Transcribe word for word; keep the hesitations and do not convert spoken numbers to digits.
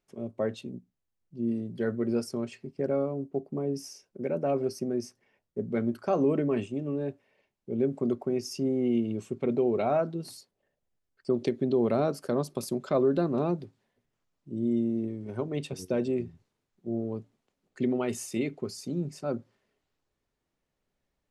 A parte de, de arborização acho que que era um pouco mais agradável, assim, mas é, é muito calor, eu imagino, né? Eu lembro quando eu conheci, eu fui para Dourados, fiquei um tempo em Dourados, cara, nossa, passei um calor danado. E realmente a cidade, o clima mais seco, assim, sabe?